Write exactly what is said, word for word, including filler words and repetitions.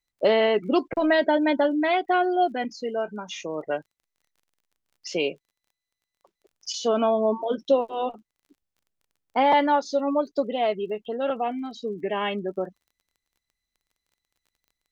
Eh, gruppo metal, metal, metal, penso i Lorna Shore. Sì, sono molto... Eh no, sono molto grevi perché loro vanno sul grind. cor-